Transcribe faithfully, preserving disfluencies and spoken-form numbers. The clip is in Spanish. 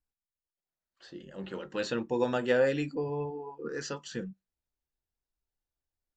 Sí, aunque igual puede ser un poco maquiavélico esa opción.